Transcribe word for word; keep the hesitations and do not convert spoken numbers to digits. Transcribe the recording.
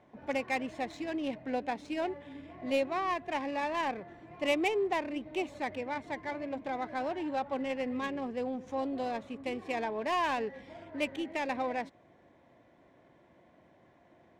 precarización y explotación le va a trasladar tremenda riqueza que va a sacar de los trabajadores y va a poner en manos de un fondo de asistencia laboral, le quita las obras